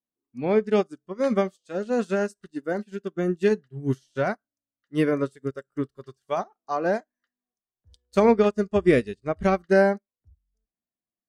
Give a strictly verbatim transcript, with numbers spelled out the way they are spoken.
Moi drodzy, powiem wam szczerze, że spodziewałem się, że to będzie dłuższe. Nie wiem, dlaczego tak krótko to trwa, ale co mogę o tym powiedzieć? Naprawdę